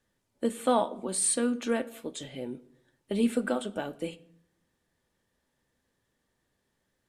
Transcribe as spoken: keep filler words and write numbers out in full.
The thought was so dreadful to him that he forgot about the